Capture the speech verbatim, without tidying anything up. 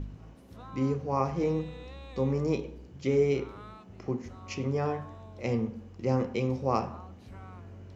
Bey Hua Heng, Dominic J Puthucheary and Liang Eng Hwa